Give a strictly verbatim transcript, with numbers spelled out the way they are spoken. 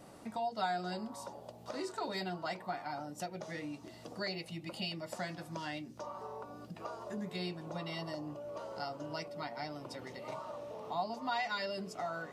Gold Island. Please go in and like my islands. That would be great if you became a friend of mine in the game and went in and um, liked my islands every day. All of my islands are